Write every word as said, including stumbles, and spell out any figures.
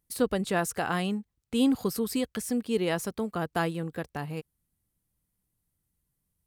سو پنچاس کا آئین تین خصوصی قسم کی ریاستوں کا تعین کرتا ہے ۔